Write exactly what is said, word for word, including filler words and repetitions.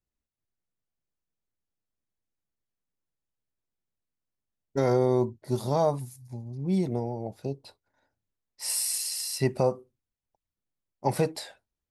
Euh, grave, oui, et non, en fait. C'est pas. En fait.